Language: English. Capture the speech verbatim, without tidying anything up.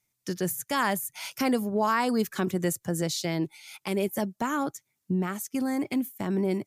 to discuss kind of why we've come to this position. And it's about masculine and feminine